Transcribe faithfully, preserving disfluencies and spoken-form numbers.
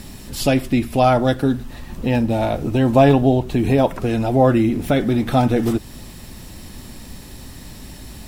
safety fly record, and uh, they're available to help. And I've already, in fact, been in contact with